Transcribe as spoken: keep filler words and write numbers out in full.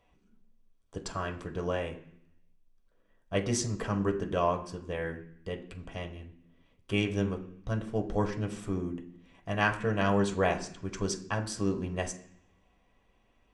the time for delay. I disencumbered the dogs of their dead companion, gave them a plentiful portion of food, and after an hour's rest, which was absolutely necessary,